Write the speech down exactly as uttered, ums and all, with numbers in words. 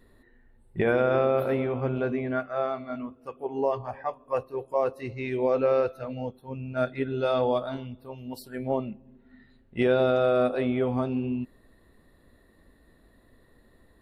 يا أيها الذين آمنوا اتقوا الله حق تقاته ولا تموتن إلا وأنتم مسلمون. يا أيها